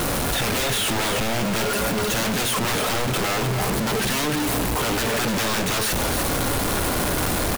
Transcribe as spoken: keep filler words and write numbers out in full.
This was moved that the charges were controlled, the train collected damages.